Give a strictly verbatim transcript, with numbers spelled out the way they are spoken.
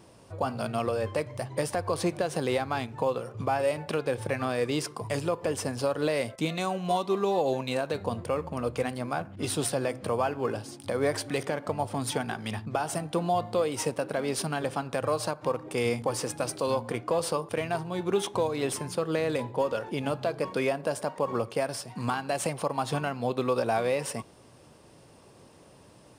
cuando no lo detecta. Esta cosita se le llama encoder, va dentro del freno de disco, es lo que el sensor lee. Tiene un módulo o unidad de control, como lo quieran llamar, y sus electroválvulas. Te voy a explicar cómo funciona. Mira, vas en tu moto y se te atraviesa un elefante rosa porque pues estás todo cricoso, frenas muy brusco y el sensor lee el encoder y nota que tu llanta está por bloquearse. Manda esa información al módulo del A B S.